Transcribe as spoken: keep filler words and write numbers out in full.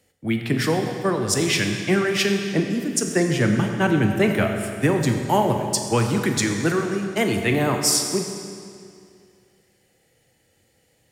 Weed control, fertilization, aeration, and even some things you might not even think of. They'll do all of it, while you could do literally anything else. With